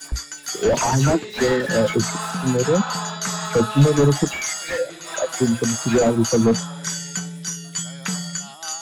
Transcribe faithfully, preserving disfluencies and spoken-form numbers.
ahlak ve etik kısımları topluma göre çok akıllı bir Avrupalı